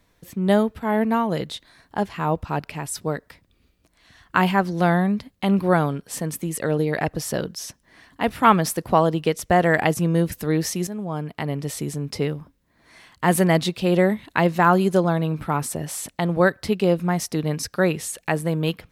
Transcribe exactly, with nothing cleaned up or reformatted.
with no prior knowledge of how podcasts work. I have learned and grown since these earlier episodes. I promise the quality gets better as you move through season one and into season two. As an educator, I value the learning process and work to give my students grace as they make